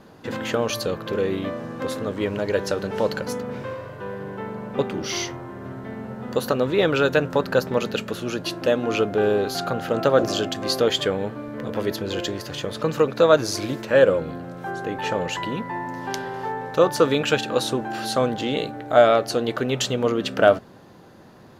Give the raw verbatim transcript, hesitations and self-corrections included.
W książce, o której postanowiłem nagrać cały ten podcast. Otóż postanowiłem, że ten podcast może też posłużyć temu, żeby skonfrontować z rzeczywistością, no powiedzmy z rzeczywistością, skonfrontować z literą z tej książki to, co większość osób sądzi, a co niekoniecznie może być prawdą.